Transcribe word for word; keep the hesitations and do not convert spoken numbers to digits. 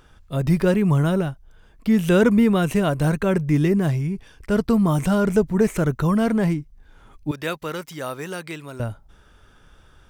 अधिकारी म्हणाला की जर मी माझे आधार कार्ड दिले नाही तर तो माझा अर्ज पुढे सरकवणार नाही. उद्या परत यावे लागेल मला.